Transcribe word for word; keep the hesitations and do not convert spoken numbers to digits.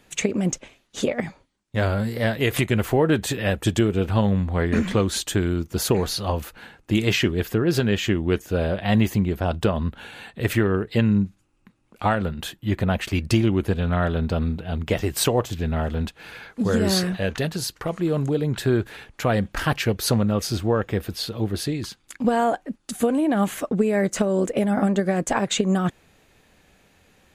treatment here. Yeah, yeah, if you can afford it, uh, to do it at home where you're close to the source of the issue. If there is an issue with uh, anything you've had done, if you're in Ireland, you can actually deal with it in Ireland and, and get it sorted in Ireland, whereas yeah. uh, dentists are probably unwilling to try and patch up someone else's work if it's overseas. Well, funnily enough, we are told in our undergrad to actually not